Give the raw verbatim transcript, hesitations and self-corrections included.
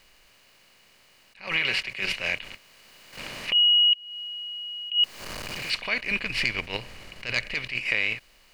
How realistic is that? It is quite inconceivable that activity A